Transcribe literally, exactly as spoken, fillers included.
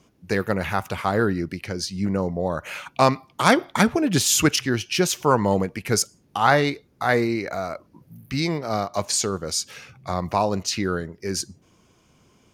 they're going to have to hire you because you know more. Um, I, I wanted to switch gears just for a moment because I, I uh, being uh, of service, um, volunteering is